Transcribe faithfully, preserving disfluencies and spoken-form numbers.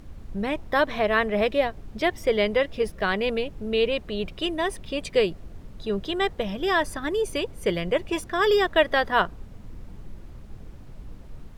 मैं तब हैरान रह गया जब सिलेंडर खिसकाने में मेरे पीठ की नस खिंच गई, क्योंकि मैं पहले आसानी से सिलेंडर खिसका लिया करता था।